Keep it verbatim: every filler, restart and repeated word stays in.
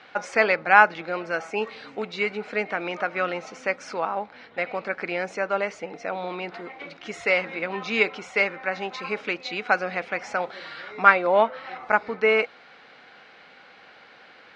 celebrado, digamos assim, o Dia de Enfrentamento à Violência Sexual, né, contra criança e adolescência. É um momento que serve, é um dia que serve para a gente refletir, fazer uma reflexão maior, para poder